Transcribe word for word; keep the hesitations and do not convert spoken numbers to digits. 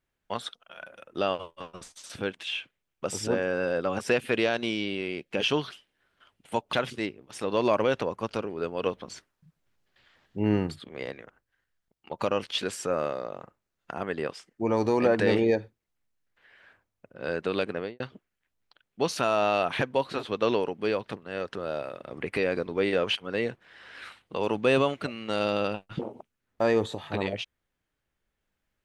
مصر؟ آه، لا ما سافرتش. بس باسبور. آه، لو هسافر يعني كشغل، بفكر مش عارف ليه، بس لو دولة عربية تبقى قطر والإمارات مثلا. امم. بس يعني ما قررتش لسه أعمل إيه أصلا. ولو دولة أنت إيه؟ أجنبية؟ آه، دولة أجنبية. بص، أحب أكتر تبقى دولة أوروبية أكتر من هي تبقى أمريكية جنوبية أو شمالية. لو أوروبية بقى ممكن آه، أيوة صح، أنا ممكن معاك. يعيش